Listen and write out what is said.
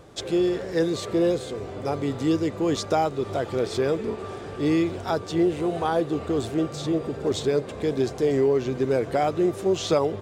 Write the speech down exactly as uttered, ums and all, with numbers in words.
Que eles cresçam na medida que o Estado está crescendo e atinjam mais do que os vinte e cinco por cento que eles têm hoje de mercado em função